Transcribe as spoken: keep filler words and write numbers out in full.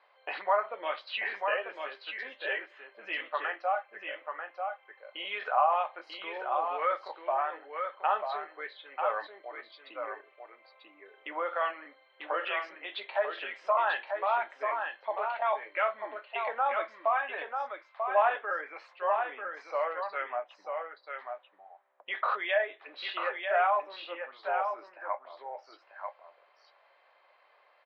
And one of the most used data sets for teaching is even from Antarctica. These are for school or work or fun. Answering questions are important to you. You work on projects in education, science, marketing, public health, government, economics, finance, libraries, astronomy, so, so much more. So, so much more. You create and share thousands of resources to help others.